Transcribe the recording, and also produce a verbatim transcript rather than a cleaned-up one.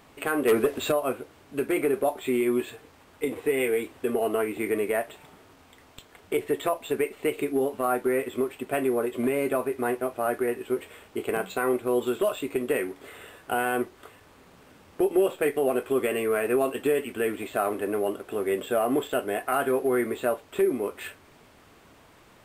You can do that. Sort of, the bigger the box you use, in theory, the more noise you're going to get. If the top's a bit thick, it won't vibrate as much. Depending on what it's made of, it might not vibrate as much. You can add sound holes. There's lots you can do. Um, but most people want a plug anyway. They want a dirty bluesy sound and they want a plug in. So I must admit, I don't worry myself too much